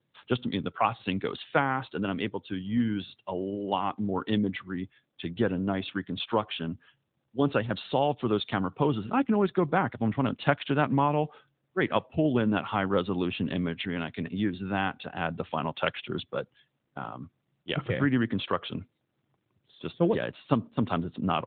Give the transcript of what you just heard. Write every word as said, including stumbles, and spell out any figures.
Just to mean the processing goes fast, and then I'm able to use a lot more imagery to get a nice reconstruction. Once I have solved for those camera poses, I can always go back. If I'm trying to texture that model, great, I'll pull in that high resolution imagery and I can use that to add the final textures. But um, yeah, okay. For three D reconstruction, it's just, so what, yeah, it's some, sometimes it's not